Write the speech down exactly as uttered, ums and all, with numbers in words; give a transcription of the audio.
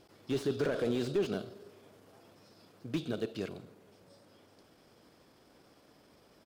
Если драка неизбежна, бить надо первым.